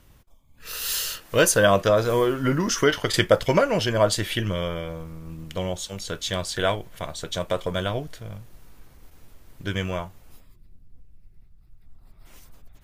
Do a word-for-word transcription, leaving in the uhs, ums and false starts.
Ouais, ça a l'air intéressant. Ouais, Le Louche, ouais, je crois que c'est pas trop mal en général ces films. euh, dans l'ensemble, ça tient assez la route. Enfin, ça tient pas trop mal la route, euh, de mémoire.